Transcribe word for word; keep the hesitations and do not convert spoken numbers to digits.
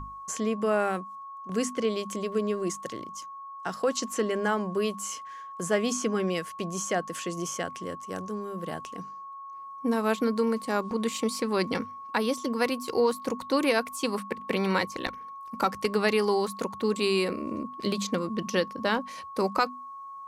либо выстрелить, либо не выстрелить. А хочется ли нам быть зависимыми в пятьдесят и в шестьдесят лет? Я думаю, вряд ли. Да, важно думать о будущем сегодня. А если говорить о структуре активов предпринимателя, как ты говорила о структуре личного бюджета, да, то как